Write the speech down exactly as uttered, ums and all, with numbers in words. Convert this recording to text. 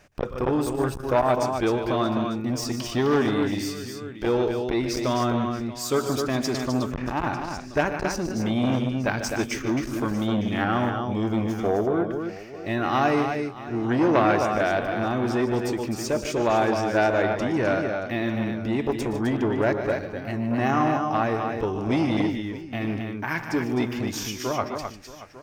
But those were thoughts built on insecurities, built based on circumstances from the past. That doesn't mean that's the truth for me now, moving forward. And I realized that, and I was able to conceptualize that idea and be able to redirect that. And now I believe and actively construct